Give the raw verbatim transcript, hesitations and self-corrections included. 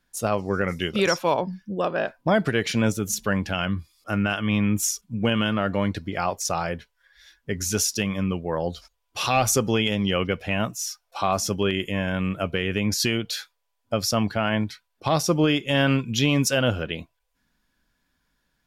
That's how we're going to do this. Beautiful. Love it. My prediction is it's springtime, and that means women are going to be outside existing in the world, possibly in yoga pants, possibly in a bathing suit of some kind, possibly in jeans and a hoodie.